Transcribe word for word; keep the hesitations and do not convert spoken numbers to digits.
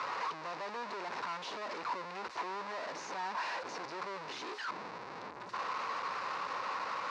La vallée de la Franche est connue pour sa sidérurgie.